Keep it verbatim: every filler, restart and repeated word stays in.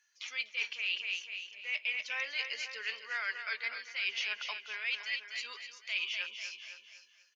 Three decades, the entirely student-run organization operated two stations.